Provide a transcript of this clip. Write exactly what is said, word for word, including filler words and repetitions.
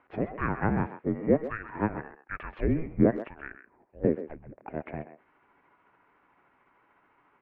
From the heaven, or what in heaven, it is all one to me, Lord Woodcutter.